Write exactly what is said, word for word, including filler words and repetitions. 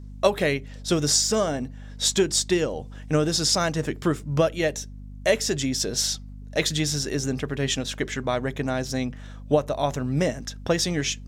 okay, so the sun stood still. You know, this is scientific proof, but yet exegesis, exegesis is the interpretation of Scripture by recognizing what the author meant, placing your